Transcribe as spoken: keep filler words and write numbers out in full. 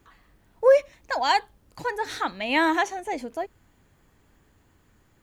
อุ้ยแต่ว่าคนจะขำไหมอะถ้าฉันใส่ชุดเจ้า